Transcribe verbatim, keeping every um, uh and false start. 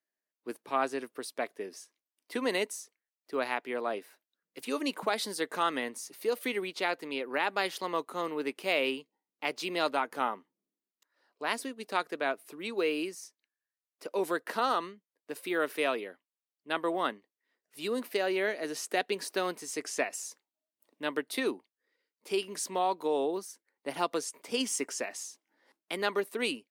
with positive perspectives. Two minutes to a happier life. If you have any questions or comments, feel free to reach out to me at Rabbi Shlomo Kohn with a K at gmail dot com. Last week we talked about three ways to overcome the fear of failure. Number one, viewing failure as a stepping stone to success. Number two, taking small goals that help us taste success. And number three,